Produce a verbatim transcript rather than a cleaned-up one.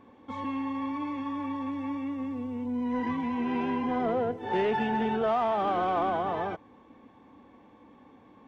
Signorina, seguimi là.